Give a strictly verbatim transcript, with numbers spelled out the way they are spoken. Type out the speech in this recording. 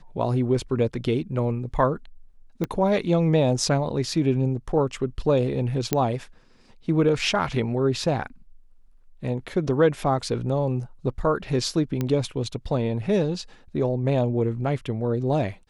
while he whispered at the gate, knowing the part. The quiet young man silently seated in the porch would play in his life. He would have shot him where he sat. And could the Red Fox have known the part his sleeping guest was to play in his, the old man would have knifed him where he lay.